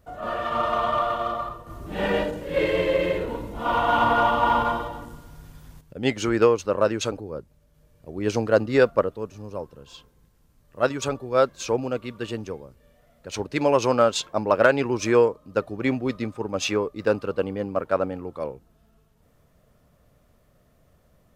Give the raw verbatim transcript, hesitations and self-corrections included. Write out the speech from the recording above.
Amics oïdors de Ràdio Sant Cugat, avui és un gran dia per a tots nosaltres. Ràdio Sant Cugat som un equip de gent jove, que sortim a les zones amb la gran il·lusió de cobrir un buit d'informació i d'entreteniment marcadament local.